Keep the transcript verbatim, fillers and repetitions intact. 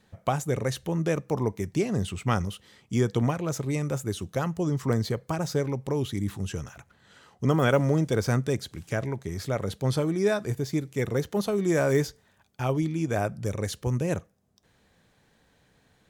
capaz de responder por lo que tiene en sus manos y de tomar las riendas de su campo de influencia para hacerlo producir y funcionar. Una manera muy interesante de explicar lo que es la responsabilidad, es decir, que responsabilidad es habilidad de responder.